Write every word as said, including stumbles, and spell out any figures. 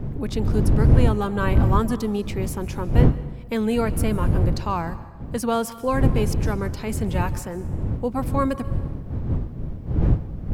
which includes Berklee alumni Alonzo Demetrius on trumpet and Lior Tsemak on guitar, as well as Florida-based drummer Tyson Jackson, will perform at the